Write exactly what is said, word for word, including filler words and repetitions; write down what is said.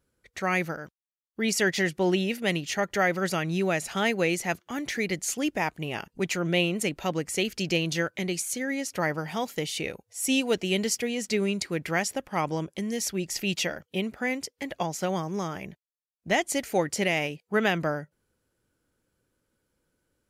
driver. Researchers believe many truck drivers on U S highways have untreated sleep apnea, which remains a public safety danger and a serious driver health issue. See what the industry is doing to address the problem in this week's feature, in print and also online. That's it for today. Remember,